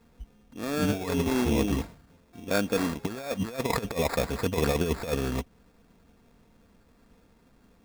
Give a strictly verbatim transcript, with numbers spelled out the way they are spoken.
Bueno, ya entendí. Voy a, voy a coger todas las clases, ¿eh? Porque las veo usar.